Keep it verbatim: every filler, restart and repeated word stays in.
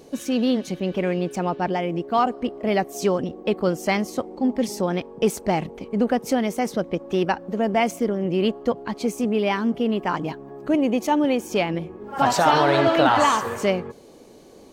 Si vince finché non iniziamo a parlare di corpi, relazioni e consenso con persone esperte. L'educazione sessuo-affettiva dovrebbe essere un diritto accessibile anche in Italia. Quindi diciamolo insieme. Facciamolo in classe.